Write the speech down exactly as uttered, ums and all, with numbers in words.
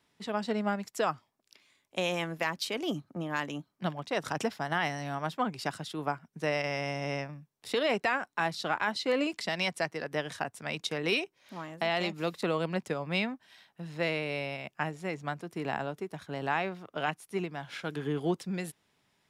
נשמה שלי מה המקצוע? ואת שלי, נראה לי. למרות שהתחלת לפניי, אני ממש מרגישה חשובה. זה... שירי הייתה ההשראה שלי, כשאני יצאתי לדרך העצמאית שלי, היה לי בלוג של הורים לתאומים, ואז הזמנת אותי לעלות איתך ללייב, רצתי לי מהשגרירות מז...